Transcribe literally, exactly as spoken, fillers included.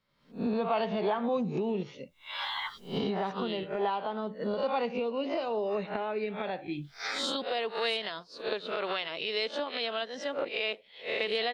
me parecería muy dulce. Quizás con el plátano, ¿no te pareció dulce o estaba bien para ti? Súper buena, súper, súper buena. Y de hecho me llamó la atención porque pedí el